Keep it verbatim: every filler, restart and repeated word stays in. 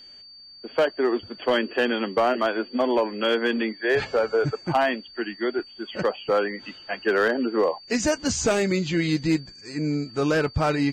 the fact that it was between tendon and bone, mate, there's not a lot of nerve endings there, so the, the pain's pretty good. It's just frustrating that you can't get around as well. Is that the same injury you did in the latter part of your